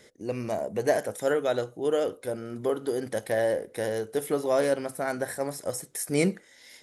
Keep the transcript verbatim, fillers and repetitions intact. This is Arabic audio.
لما بدأت أتفرج على كورة كان برضو أنت ك... كطفل صغير مثلا عندك خمس أو ست سنين،